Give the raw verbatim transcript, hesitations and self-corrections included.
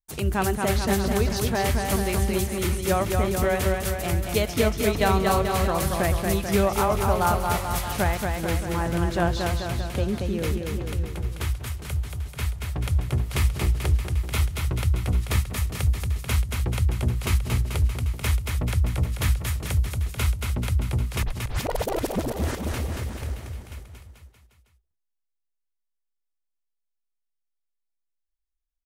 in comment section which track from this mix is your favorite and get your free download from track Meteor, our collab track with Milo and Josh. Thank you.